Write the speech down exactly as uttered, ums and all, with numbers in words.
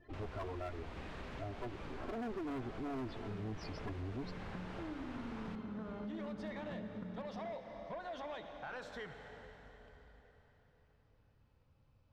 vocabulario realmente no existen libros. কি হচ্ছে এখানে? চলো সরো, সরে যাও সবাই। Arrest him.